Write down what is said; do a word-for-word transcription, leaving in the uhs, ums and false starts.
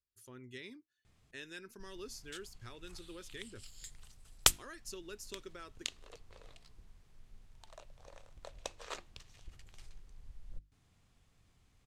fun game. And then from our listeners, Paladins of the West Kingdom. All right, so let's talk about the...